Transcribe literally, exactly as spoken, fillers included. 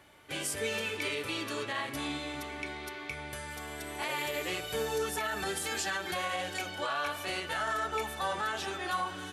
Biscuit et rideaux d'Annie. Elle épousa Monsieur Gimblette, coiffé d'un beau fromage blanc.